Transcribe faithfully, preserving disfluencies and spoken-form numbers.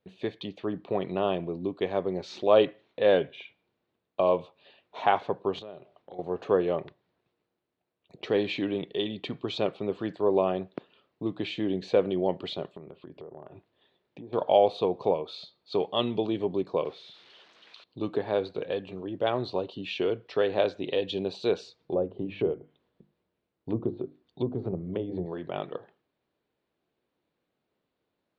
fifty-three point nine, with Luka having a slight edge of half a percent over Trae Young. Trae is shooting eighty-two percent from the free throw line. Luka shooting seventy-one percent from the free throw line. These are all so close, so unbelievably close. Luka has the edge in rebounds like he should. Trae has the edge in assists like he should. Luka's, Luka's an amazing rebounder.